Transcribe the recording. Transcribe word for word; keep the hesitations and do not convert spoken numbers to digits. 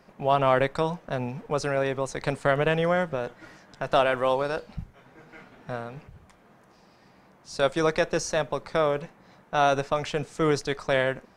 one article and wasn't really able to confirm it anywhere, but I thought I'd roll with it. Um, so if you look at this sample code, uh, the function foo is declared